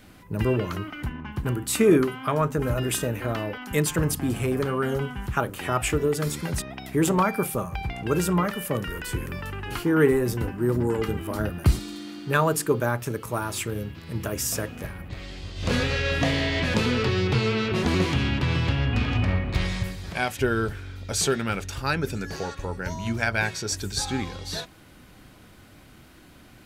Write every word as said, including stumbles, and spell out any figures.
number one. Number two, I want them to understand how instruments behave in a room, how to capture those instruments. Here's a microphone. What does a microphone go to? Here it is in a real-world environment. Now let's go back to the classroom and dissect that. After a certain amount of time within the core program, you have access to the studios.